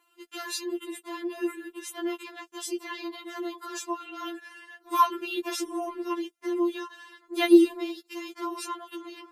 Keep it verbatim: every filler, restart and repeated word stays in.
Mistä näkemättä sitä enemmän en kasvoillaan valmiita suon valitteluja ja ihmeikkäitä osanotuja.